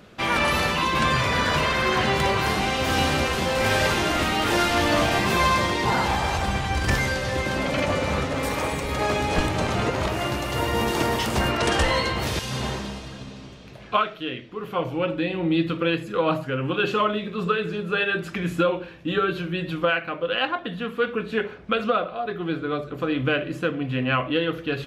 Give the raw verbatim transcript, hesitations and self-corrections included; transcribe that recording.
Ok, por favor, deem um mito pra esse Oscar. Eu vou deixar o link dos dois vídeos aí na descrição. E hoje o vídeo vai acabando. É rapidinho, foi curtinho. Mas, mano, a hora que eu vi esse negócio, eu falei, velho, isso é muito genial. E aí eu fiquei